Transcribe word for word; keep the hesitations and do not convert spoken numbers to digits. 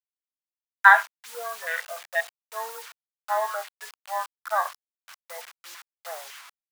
Ask the owner of that stolen how much this work cost, said his friend.